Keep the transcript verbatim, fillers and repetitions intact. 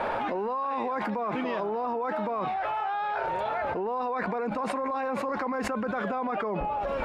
الله أكبر الله أكبر الله أكبر انتصروا، الله ينصركم ويثبت أقدامكم.